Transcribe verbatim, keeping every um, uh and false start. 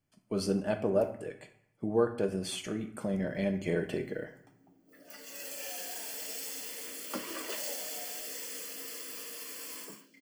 was an epileptic who worked as a street cleaner and caretaker.